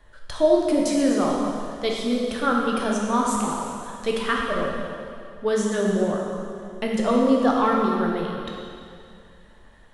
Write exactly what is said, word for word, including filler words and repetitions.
told Kutuzov that he had come because Moscow, the capital, was no more, and only the army remained.